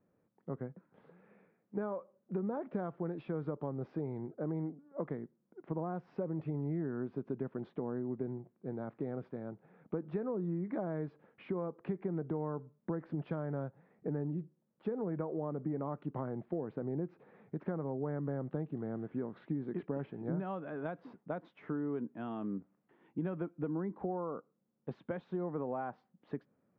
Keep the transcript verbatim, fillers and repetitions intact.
Okay. Now, the MAGTF, when it shows up on the scene, I mean, okay, for the last seventeen years, it's a different story. We've been in Afghanistan. But generally, you guys show up, kick in the door, break some china, and then you generally don't want to be an occupying force. I mean, it's it's kind of a wham, bam, thank you, ma'am, if you'll excuse the expression, yeah? No, that's that's true. And, um, you know, the, the Marine Corps, especially over the last six